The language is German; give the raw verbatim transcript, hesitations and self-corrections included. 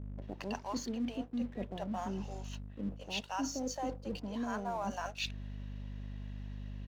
Der ausgedehnte Güterbahnhof. In Straßenzeit liegt die Hanauer Landstraße